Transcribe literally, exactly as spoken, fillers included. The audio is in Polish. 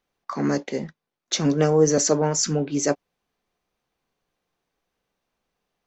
komety ciągnęły za sobą smugi zapału.